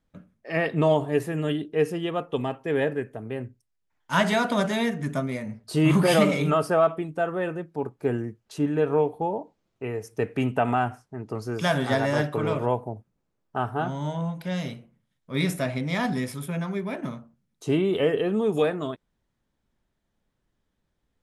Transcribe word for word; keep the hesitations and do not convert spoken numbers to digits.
Eh, no, ese no, lle- ese lleva tomate verde también. Ah, lleva tomate verde también. Sí, Ok. pero no se va a pintar verde porque el chile rojo, este, pinta más, entonces Claro, ya le agarra da el el color color. rojo. Ajá. Ok. Oye, está genial, eso suena muy bueno. Sí, e- es, muy bueno.